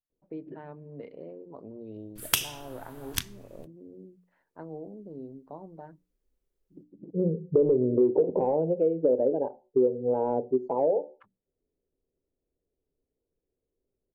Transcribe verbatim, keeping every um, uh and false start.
Happy time để mọi người giải lao rồi ăn uống ở ăn uống thì có không ta? Ừ, bên mình thì cũng có những cái giờ đấy bạn ạ, thường là thứ sáu